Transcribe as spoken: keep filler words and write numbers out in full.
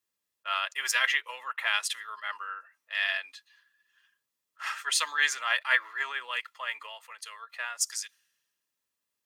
Uh, it was actually overcast, if you remember, and for some reason, I I really like playing golf when it's overcast 'cause it